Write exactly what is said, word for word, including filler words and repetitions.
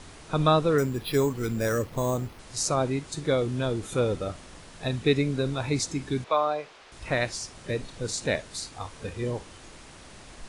Her mother and the children thereupon decided to go no further, and bidding them a hasty goodbye, Tess bent her steps up the hill.